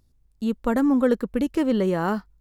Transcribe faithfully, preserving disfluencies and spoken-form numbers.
இப்படம் உங்களுக்கு பிடிக்கவில்லையா?